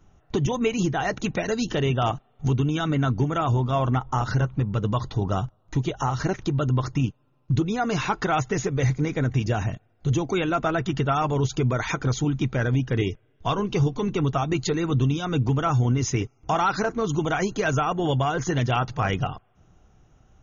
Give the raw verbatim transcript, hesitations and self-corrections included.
तो जो मेरी हिदायत की पैरवी करेगा वो दुनिया में ना गुमराह होगा और ना आखिरत में बदबख्त होगा, क्योंकि आखिरत की बदबख्ती दुनिया में हक रास्ते से बहकने का नतीजा है। तो जो कोई अल्लाह ताला की किताब और उसके बरहक रसूल की पैरवी करे और उनके हुक्म के मुताबिक चले, वो दुनिया में गुमराह होने से और आखिरत में उस गुमराही के अजाब व वबाल से नजात पाएगा।